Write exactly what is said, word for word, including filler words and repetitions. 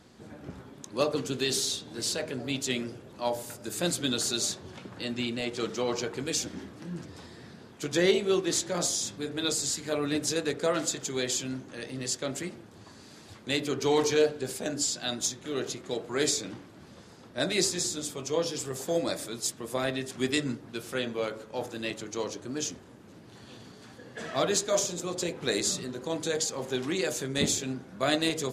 Welcome to this, the second meeting of defense ministers in the NATO-Georgia Commission. Today we'll discuss with Minister Sikharulidze the current situation uh, in his country, NATO-Georgia defense and security cooperation, and the assistance for Georgia's reform efforts provided within the framework of the NATO-Georgia Commission. Our discussions will take place in the context of the reaffirmation by NATO